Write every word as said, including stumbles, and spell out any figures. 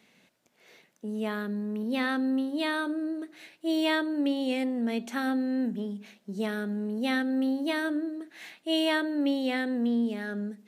Yum, yum, yum, yummy in my tummy. Yum, yum, yum, yummy, yummy, yum.